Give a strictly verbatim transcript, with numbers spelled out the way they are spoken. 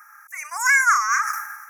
สีม่วงเหรอ